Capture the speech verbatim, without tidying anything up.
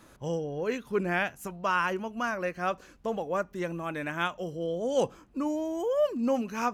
โอ้โฮคุณครับสบายมากๆเลยครับต้องบอกว่าเตียงนอนเนี่ยนะครับโอ้โฮนุ่มนุ่มครับ